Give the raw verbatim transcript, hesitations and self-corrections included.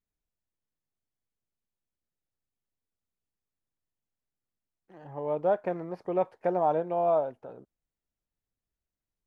هو ده كان الناس كلها بتتكلم عليه ان هو